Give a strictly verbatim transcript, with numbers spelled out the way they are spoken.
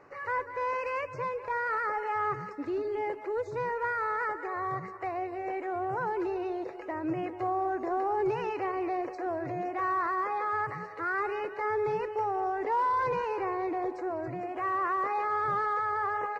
तेरे छंटाव्या दिल खुशवागा पैरो ने तमे पोढ़ो ने रण छोड़ राया हारे तमे पोढ़ो ने रण छोड़ राया